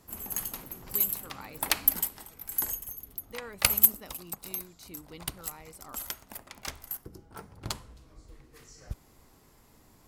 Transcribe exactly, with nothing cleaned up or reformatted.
winterizing. There are things that we do to winterize our